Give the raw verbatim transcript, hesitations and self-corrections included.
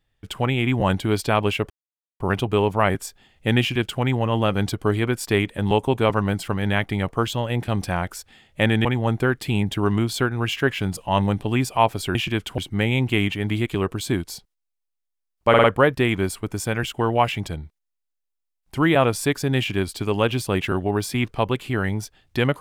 twenty eighty-one to establish a Parental Bill of Rights, Initiative twenty-one eleven to prohibit state and local governments from enacting a personal income tax, and in twenty-one thirteen to remove certain restrictions on when police officers Initiative may engage in vehicular pursuits. By Brett Davis with the Center Square, Washington. Three out of six initiatives to the legislature will receive public hearings. Democrats